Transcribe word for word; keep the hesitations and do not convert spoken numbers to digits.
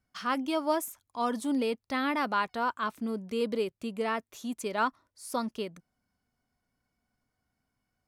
भाग्यवश, अर्जुनले टाढाबाट आफ्नो देब्रे तिघ्रा थिचेर सङ्केत